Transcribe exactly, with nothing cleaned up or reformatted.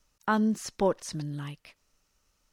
unsportsmanlike.